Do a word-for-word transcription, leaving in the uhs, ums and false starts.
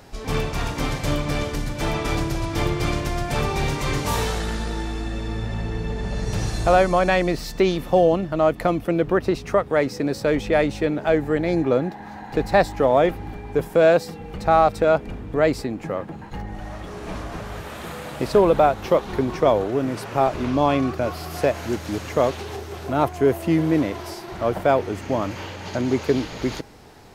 Hello, my name is Steve Horn and I've come from the British Truck Racing Association over in England to test drive the first Tata racing truck. It's all about truck control and it's part of your mind that's set with your truck, and after a few minutes I felt as one, and we can, we can